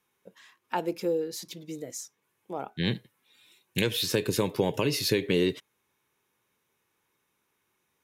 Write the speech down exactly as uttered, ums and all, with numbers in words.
avec euh, ce type de business. Voilà. Mmh. Ouais, c'est ça que ça, on pourrait en parler, c'est vrai que mais